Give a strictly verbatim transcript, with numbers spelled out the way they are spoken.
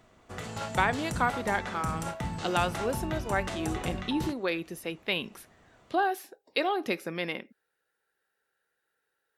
buy me a coffee dot com allows listeners like you an easy way to say thanks. Plus, it only takes a minute.